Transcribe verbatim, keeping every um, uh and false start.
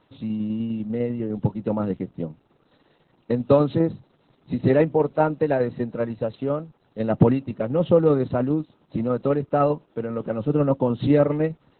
y medio y un poquito más de gestión. Entonces, si será importante la descentralización en las políticas, no solo de salud, sino de todo el Estado, pero en lo que a nosotros nos concierne,